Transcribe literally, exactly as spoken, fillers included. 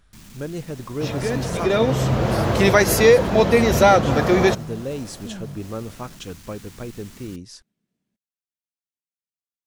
Gigantes de grãos que ele vai ser modernizado, vai ter um investimento.